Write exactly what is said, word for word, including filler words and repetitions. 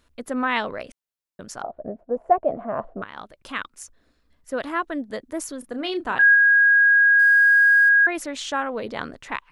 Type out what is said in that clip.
It's a mile race himself, and it's the second half mile that counts. So it happened that this was the main thought. Racers shot away down the track.